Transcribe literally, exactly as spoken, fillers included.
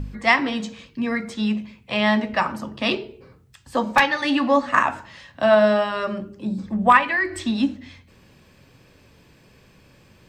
damage in your teeth and gums, okay? So finally, you will have um, wider teeth.